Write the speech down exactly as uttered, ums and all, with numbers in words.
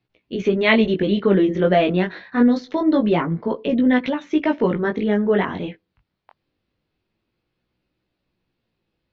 I segnali di pericolo in Slovenia hanno sfondo bianco ed una classica forma triangolare.